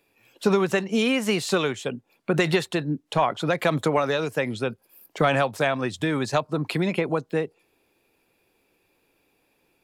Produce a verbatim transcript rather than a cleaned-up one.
So there was an easy solution, but they just didn't talk. So that comes to one of the other things that try and help families do is help them communicate what they,